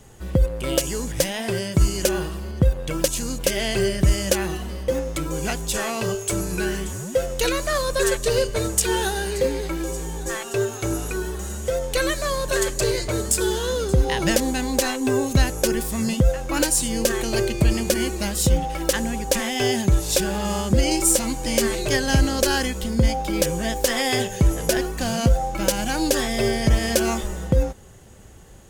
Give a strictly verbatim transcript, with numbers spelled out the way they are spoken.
Yeah, you have it all. Don't you give it out. Do your job tonight. Girl, I know that you're deep inside. Girl, I know that you're deep inside. Ah, bam, bam, girl, move that booty for me. Wanna see you working like it when you with that shit. I know you can. Show me something. Girl, I know that you can make it worth it.